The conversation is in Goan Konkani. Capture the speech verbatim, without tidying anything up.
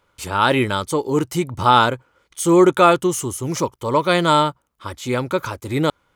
ह्या रिणाचो अर्थीक भार चड काळ तूं सोंसूंक शकतलो काय ना हाची आमकां खात्री ना.